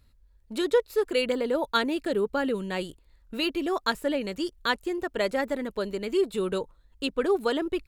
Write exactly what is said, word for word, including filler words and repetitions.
jujutsu క్రీడలలో అనేక రూపాలు ఉన్నాయి, వీటిలో అసలైనది, అత్యంత ప్రజాదరణ పొందినది జూడో, ఇప్పుడు ఒలింపిక్